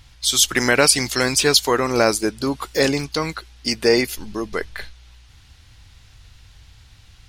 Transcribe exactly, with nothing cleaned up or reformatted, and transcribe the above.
Sus primeras influencias fueron las de Duke Ellington y Dave Brubeck.